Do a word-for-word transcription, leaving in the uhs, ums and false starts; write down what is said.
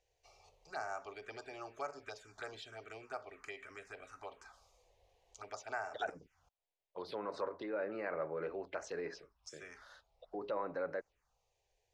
Nada, porque te meten en un cuarto y te hacen tres millones de preguntas por qué cambiaste de pasaporte. No pasa nada. Claro. O son unos sortidos de mierda porque les gusta hacer eso. Sí. sí. Les gusta contratar